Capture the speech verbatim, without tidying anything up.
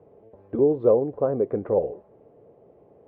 Dual zone climate control.